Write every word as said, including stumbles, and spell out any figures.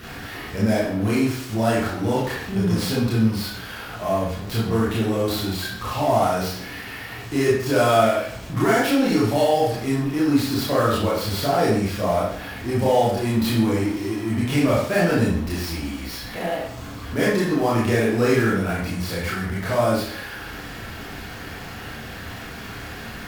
and that waif-like look that the symptoms of tuberculosis cause, it uh, gradually evolved, in, at least as far as what society thought, evolved into a, it became a feminine disease. Got it. Men didn't want to get it later in the nineteenth century because